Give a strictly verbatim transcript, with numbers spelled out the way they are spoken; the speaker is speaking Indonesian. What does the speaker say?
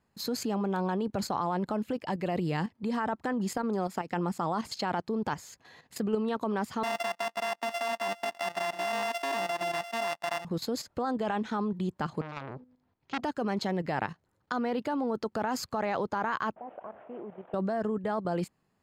Sus yang menangani persoalan konflik agraria diharapkan bisa menyelesaikan masalah secara tuntas. Sebelumnya Komnas H A M khusus pelanggaran H A M di tahun lalu. Kita ke mancanegara. Amerika mengutuk keras Korea Utara atas aksi uji coba rudal balistik